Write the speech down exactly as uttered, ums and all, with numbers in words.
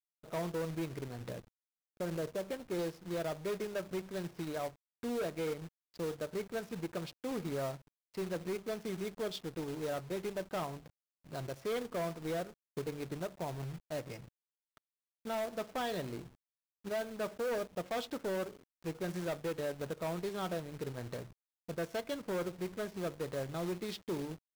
count won't be incremented. So in the second case, we are updating the frequency of two again. So the frequency becomes two here. Since the frequency is equals to two, we are updating the count. And the same count we are putting it in the common again. Now the finally, then the four, the first four frequency is updated, but the count is not incremented. But the second four frequency is updated. Now it is two.